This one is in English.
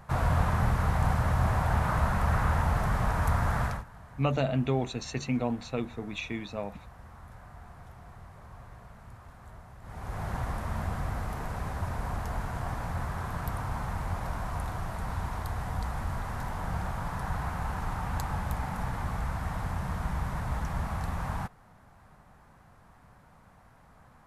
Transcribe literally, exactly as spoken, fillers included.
Mother and daughter sitting on sofa with shoes off.